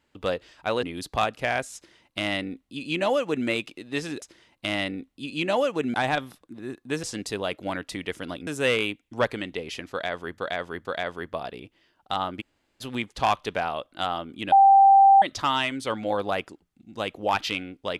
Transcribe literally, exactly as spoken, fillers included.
but I like news podcasts, and you, you know what would make this is and you, you know what would I have this listen to like one or two different like this is a recommendation for every for every for everybody um because we've talked about um you know different times are more like like watching like